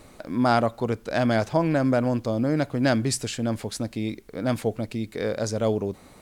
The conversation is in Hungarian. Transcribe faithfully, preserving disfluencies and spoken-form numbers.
már akkor itt emelt hangnemben mondta a nőnek, hogy nem, biztos, hogy nem fogsz neki, nem fogok neki ezer eurót